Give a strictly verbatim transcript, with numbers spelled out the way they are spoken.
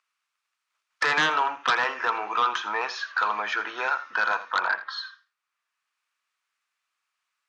Tenen un parell de mugrons més que la majoria de ratpenats.